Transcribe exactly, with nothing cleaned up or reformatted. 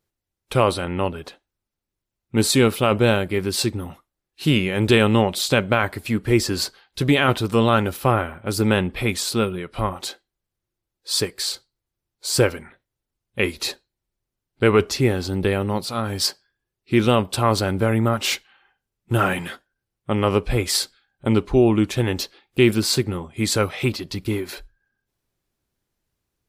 Tarzan nodded. Monsieur Flaubert gave the signal. He and D'Eonaut stepped back a few paces to be out of the line of fire as the men paced slowly apart. Six. Seven. Eight. There were tears in D'Eonaut's eyes. He loved Tarzan very much. Nine. Another pace, and the poor lieutenant gave the signal he so hated to give.